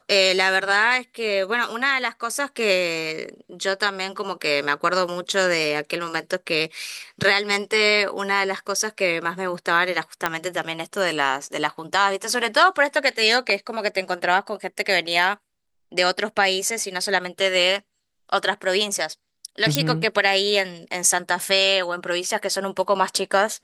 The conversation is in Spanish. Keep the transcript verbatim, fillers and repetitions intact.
Eh, la verdad es que, bueno, una de las cosas que yo también como que me acuerdo mucho de aquel momento es que realmente una de las cosas que más me gustaban era justamente también esto de las, de las juntadas, ¿viste? Sobre todo por esto que te digo que es como que te encontrabas con gente que venía de otros países y no solamente de otras provincias. Lógico Ujú. que por ahí en, en Santa Fe o en provincias que son un poco más chicas,